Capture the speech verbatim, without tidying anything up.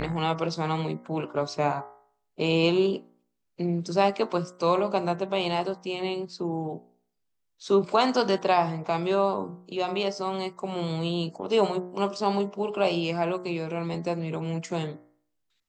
es una persona muy pulcra, o sea, él, mm, tú sabes que pues todos los cantantes vallenatos tienen su, sus cuentos detrás, en cambio Iván Villazón es como muy, como te digo, muy, una persona muy pulcra y es algo que yo realmente admiro mucho en,